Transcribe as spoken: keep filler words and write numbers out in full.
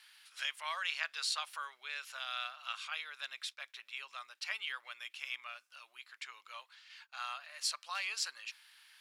They've already had to suffer with uh, a higher than expected yield on the ten-year when they came a, a week or two ago. Uh, supply is an issue.